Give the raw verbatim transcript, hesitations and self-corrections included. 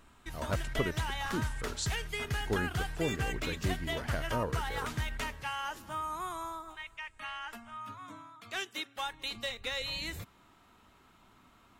I'll have to put it to the proof first, according to the formula which I gave you a half hour ago.